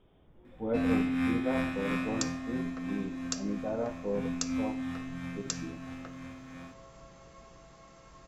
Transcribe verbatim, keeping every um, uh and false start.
fue producida por Wall Street y editada por Fox Fiction.